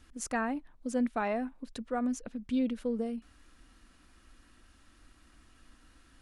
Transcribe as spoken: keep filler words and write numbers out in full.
The sky was on fire with the promise of a beautiful day.